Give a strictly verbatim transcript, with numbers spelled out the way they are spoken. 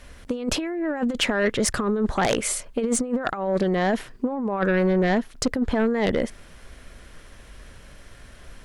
The interior of the church is commonplace. It is neither old enough nor modern enough to compel notice.